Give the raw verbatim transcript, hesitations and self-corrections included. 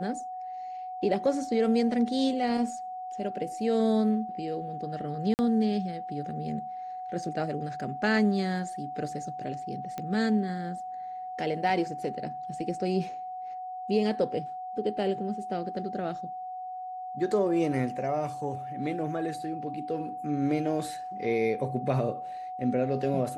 Y las cosas estuvieron bien tranquilas, cero presión, me pidió un montón de reuniones, ya me pidió también resultados de algunas campañas y procesos para las siguientes semanas, calendarios, etcétera. Así que estoy bien a tope. ¿Tú qué tal? ¿Cómo has estado? ¿Qué tal tu trabajo? Yo todo bien en el trabajo, menos mal estoy un poquito menos eh, ocupado. En verdad lo tengo bastante